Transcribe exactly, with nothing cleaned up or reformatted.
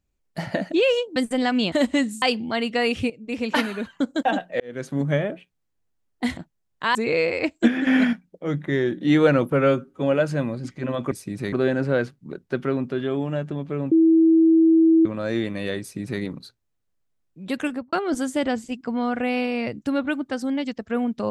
Y pensé en la mía. Ay, marica, dije, dije el género. ¿Eres mujer? Ah, sí. Ok, y bueno, pero ¿cómo lo hacemos? Es que no me acuerdo si se acuerdo bien esa vez. Te pregunto yo una, tú me preguntas, uno adivina y ahí sí seguimos. Yo creo que podemos hacer así como re... Tú me preguntas una, yo te pregunto